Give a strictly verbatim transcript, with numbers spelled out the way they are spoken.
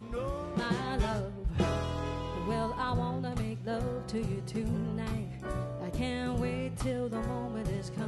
No. My love, well, I wanna make love to you tonight. I can't wait till the moment is come.